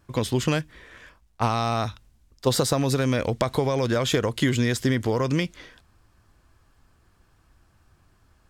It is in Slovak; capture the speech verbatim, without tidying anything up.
slušné. A to sa samozrejme opakovalo ďalšie roky, už nie s tými pôrodmi.